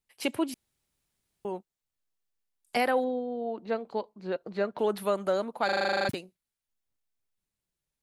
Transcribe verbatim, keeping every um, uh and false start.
Tipo, de- era o Jean- Jean- Jean-Claude Van Damme com a.